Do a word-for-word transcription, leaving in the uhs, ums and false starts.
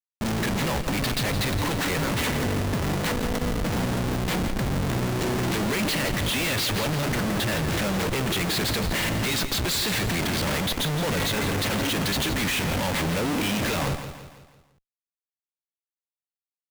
could not be detected quickly enough. The Raytec G S one hundred ten thermal imaging system is specifically designed to monitor the temperature distribution of low E glass.